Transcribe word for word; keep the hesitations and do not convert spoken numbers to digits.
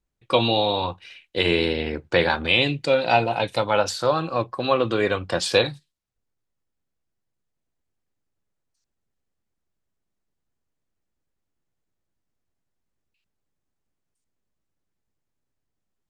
como eh, pegamento al, al caparazón o cómo lo tuvieron que hacer?